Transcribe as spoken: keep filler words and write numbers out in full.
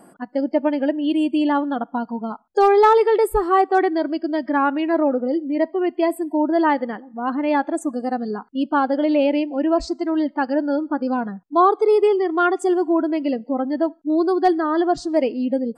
അറ്റകുറ്റപ്പണികളും ഈ രീതിയിലാവും നടപ്പാക്കുക. തൊഴിലാളികളുടെ സഹായത്തോടെ നിർമ്മിക്കുന്ന ഗ്രാമീണ റോഡുകളിൽ നിരപ്പ് വ്യത്യാസം കൂടുതലായതിനാൽ വാഹനയാത്ര സുഖകരമല്ല. ഈ പാതകളിൽ ഏറെയും ഒരു വർഷത്തിനുള്ളിൽ തകരുന്നതും പതിവാണ്. മോർത്ത് രീതിയിൽ നിർമ്മാണ ചെലവ് കൂടുമെങ്കിലും കുറഞ്ഞതും മൂന്ന് മുതൽ നാല് വർഷം വരെ ഈടുനിൽക്കും.